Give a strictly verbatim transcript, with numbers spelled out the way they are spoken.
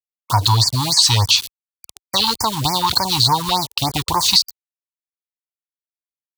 para dois mil e sete. Ele também organizou uma equipe profissional